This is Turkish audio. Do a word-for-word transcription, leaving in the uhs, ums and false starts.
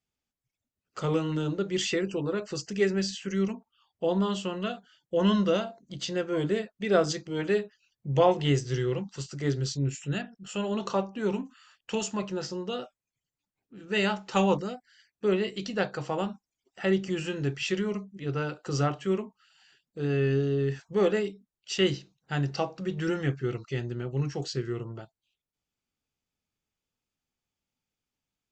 kalınlığında bir şerit olarak fıstık ezmesi sürüyorum. Ondan sonra onun da içine böyle birazcık böyle bal gezdiriyorum fıstık ezmesinin üstüne. Sonra onu katlıyorum. Tost makinesinde veya tavada böyle iki dakika falan her iki yüzünü de pişiriyorum ya da kızartıyorum. Ee, böyle şey hani tatlı bir dürüm yapıyorum kendime. Bunu çok seviyorum ben.